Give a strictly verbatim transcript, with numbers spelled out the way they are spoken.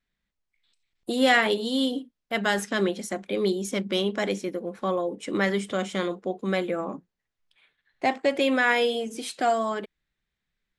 E aí, é basicamente essa premissa, é bem parecida com Fallout, mas eu estou achando um pouco melhor. Até porque tem mais história,